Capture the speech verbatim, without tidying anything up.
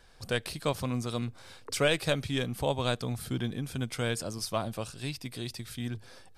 Der Kicker von unserem Trailcamp hier in Vorbereitung für den Infinite Trails, also es war einfach richtig, richtig viel